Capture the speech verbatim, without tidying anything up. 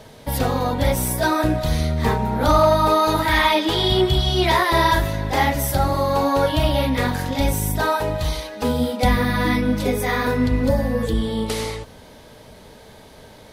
تابستان همراه علی میرفت در سایه نخلستان، دیدن که زنبوری